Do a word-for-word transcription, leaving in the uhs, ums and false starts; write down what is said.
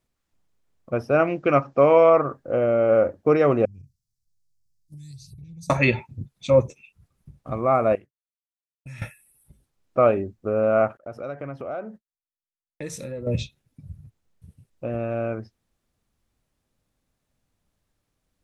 بس انا ممكن اختار آه كوريا واليابان. ماشي، إجابة صحيح. شاطر. الله عليا. طيب آه اسالك انا سؤال. اسأل يا باشا. آه